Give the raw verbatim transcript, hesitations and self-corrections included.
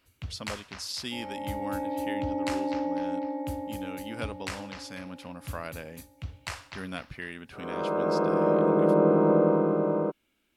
somebody could see that you weren't adhering to the rules of Lent. You know, you had a bologna sandwich on a Friday during that period between Ash Wednesday and Good Friday.